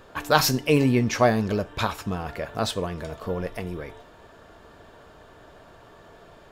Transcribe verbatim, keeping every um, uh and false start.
That's an alien triangular path marker. That's what I'm going to call it anyway.